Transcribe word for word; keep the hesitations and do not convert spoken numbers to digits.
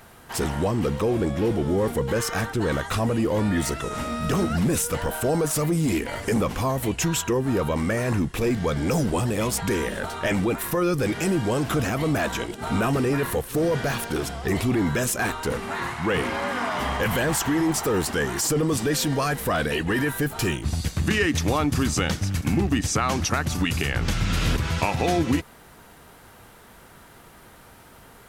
has won the Golden Globe Award for Best Actor in a Comedy or Musical. Don't miss the performance of a year in the powerful true story of a man who played what no one else dared and went further than anyone could have imagined. Nominated for four BAFTAs, including Best Actor, Ray. Advanced screenings Thursday, cinemas nationwide Friday, rated fifteen. V H one presents Movie Soundtracks Weekend. A whole week.